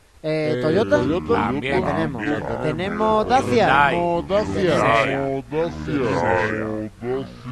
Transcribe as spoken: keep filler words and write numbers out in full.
Eh, eh, Toyota, Toyota también tenemos. Tenemos Dacia. Tenemos Dacia.